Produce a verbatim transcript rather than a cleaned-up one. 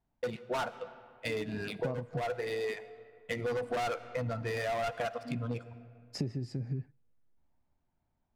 el cuarto, el God of War de, el God of War en donde ahora Kratos tiene un hijo. Sí, sí, sí, sí.